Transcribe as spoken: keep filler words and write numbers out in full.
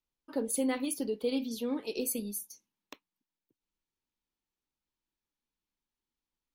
comme scénariste de télévision et essayiste.